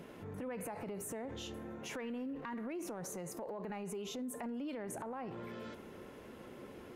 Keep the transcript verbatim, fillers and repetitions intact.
through executive search, training, and resources for organizations and leaders alike.